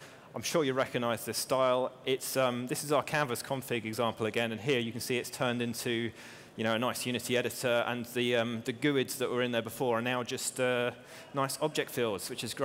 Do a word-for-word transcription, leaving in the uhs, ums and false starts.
I'm sure you recognize this style. It's, um, this is our canvas config example again, and here you can see it's turned into you know, a nice Unity editor, and the, um, the G U I Ds that were in there before are now just uh, nice object fields, which is great.